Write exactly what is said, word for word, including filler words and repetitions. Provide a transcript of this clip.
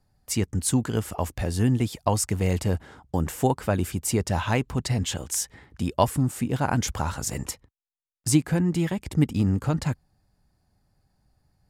zierten Zugriff auf persönlich ausgewählte und vorqualifizierte High Potentials, die offen für Ihre Ansprache sind. Sie können direkt mit ihnen Kontakt